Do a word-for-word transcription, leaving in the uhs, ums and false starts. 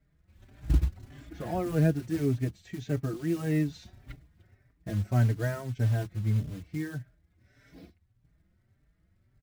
So all I really had to do was get two separate relays and find the ground, which I have conveniently here.